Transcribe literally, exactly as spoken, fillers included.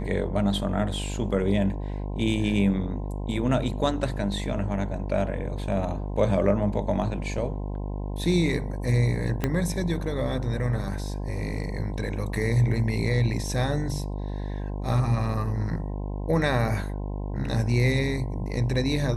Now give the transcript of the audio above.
que van a sonar súper bien. Y, y, una, ¿y cuántas canciones van a cantar? Eh, o sea, ¿puedes hablarme un poco más del show? Sí, eh, el primer set yo creo que van a tener unas, eh, entre lo que es Luis Miguel y Sanz, am, unas, unas diez entre diez a